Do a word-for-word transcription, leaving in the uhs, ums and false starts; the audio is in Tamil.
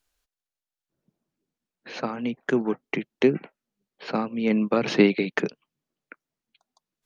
சாணிக்கு பொட்டிட்டுச் சாமிஎன்பார் செய்கைக்கு